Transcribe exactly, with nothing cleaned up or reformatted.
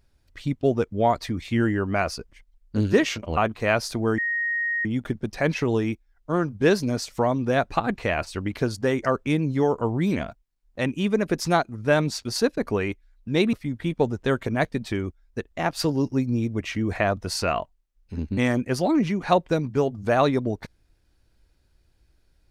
people that want to hear your message. Mm-hmm. Additional podcasts to where you could potentially earn business from that podcaster because they are in your arena. And even if it's not them specifically, maybe a few people that they're connected to that absolutely need what you have to sell. Mm-hmm. And as long as you help them build valuable